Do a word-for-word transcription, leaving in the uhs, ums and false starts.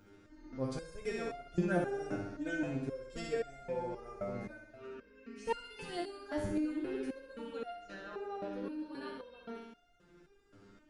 뭐 전 세계적으로 빛나는 이런 그 기계가 된 거라고 합니다. 가슴이 너무 두근거렸어요.